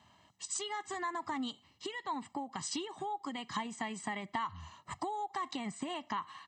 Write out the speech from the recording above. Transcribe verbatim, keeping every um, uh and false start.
しちがつなのかにヒルトン福岡シーホークで開催された福岡県製菓